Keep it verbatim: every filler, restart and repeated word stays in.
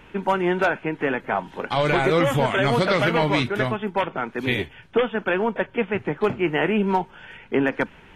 imponiendo a la gente de la cámpora. Ahora, porque Adolfo, nosotros hemos visto... Una cosa importante, sí. Mire, todo se pregunta qué festejó el kirchnerismo en la capital